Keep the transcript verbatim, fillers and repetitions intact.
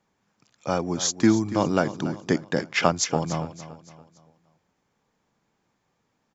I would still not like to take that chance for now.